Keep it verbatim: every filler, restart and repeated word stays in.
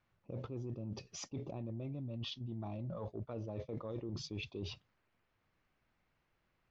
Herr Präsident, es gibt eine Menge Menschen, die meinen, Europa sei vergeudungssüchtig.